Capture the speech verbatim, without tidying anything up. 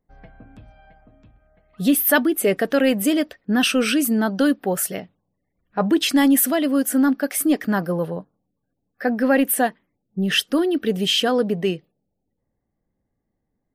Есть события, которые делят нашу жизнь на до и после. Обычно они сваливаются нам, как снег на голову. Как говорится, ничто не предвещало беды.